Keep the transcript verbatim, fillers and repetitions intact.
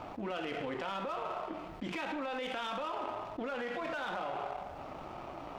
hoe la les points en bas, puis quand on la est en bas, on la les points en haut.